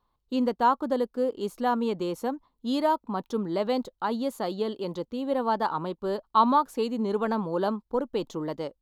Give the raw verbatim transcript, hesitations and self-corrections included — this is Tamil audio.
இந்த தாக்குதலுக்கு இஸ்லாமிய தேசம், ஈராக் மற்றும் லெவன்ட் (ஐ எஸ் ஐ எல்) என்ற தீவிரவாத அமைப்பு அமாக் செய்தி நிறுவனம் மூலம் பொறுப்பேற்றுள்ளது.